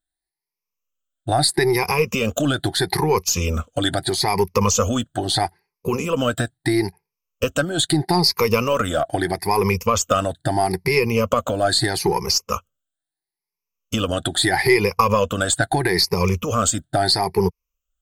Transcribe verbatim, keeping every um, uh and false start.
Lasten ja äitien kuljetukset Ruotsiin olivat jo saavuttamassa huippunsa, kun ilmoitettiin, että myöskin Tanska ja Norja olivat valmiit vastaanottamaan pieniä pakolaisia Suomesta. Ilmoituksia heille avautuneista kodeista oli tuhansittain saapunut